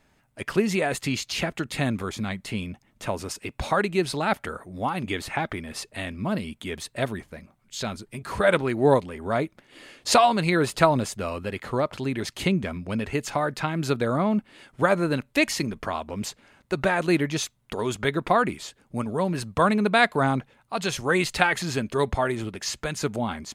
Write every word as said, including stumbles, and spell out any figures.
Ecclesiastes chapter ten, verse nineteen tells us, a party gives laughter, wine gives happiness, and money gives everything. Sounds incredibly worldly, right? Solomon here is telling us, though, that a corrupt leader's kingdom, when it hits hard times of their own, rather than fixing the problems, the bad leader just throws bigger parties. When Rome is burning in the background, I'll just raise taxes and throw parties with expensive wines.